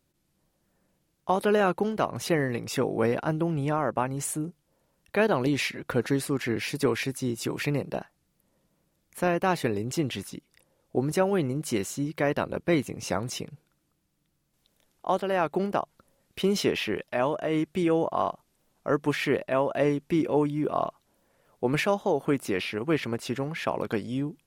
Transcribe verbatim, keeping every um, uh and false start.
澳大利亚工党现任领袖为安东尼·阿尔巴尼斯，该党历史可追溯至十九世纪九十年代。在大选临近之际，我们将为您解析该党的背景详情。澳大利亚工党拼写是 L A B O R， 而不是 L A B O U R。我们稍后会解释为什么其中少了个 U。